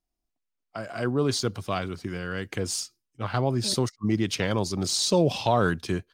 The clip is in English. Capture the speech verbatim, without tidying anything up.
I, I really sympathize with you there, right? Because you know, have all these social media channels, and it's so hard to